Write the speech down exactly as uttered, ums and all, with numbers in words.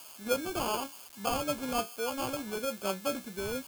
என்னடா பாலகுலா போனாலும் ஏதோ கப் இருக்குது.